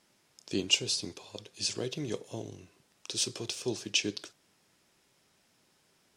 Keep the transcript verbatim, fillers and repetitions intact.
The interesting part is writing your own to support full-featured